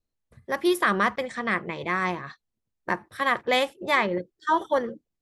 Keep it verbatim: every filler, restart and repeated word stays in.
แล้วพี่สามารถเป็นขนาดไหนได้อะแบบขนาดเล็กใหญ่หรือเท่าคน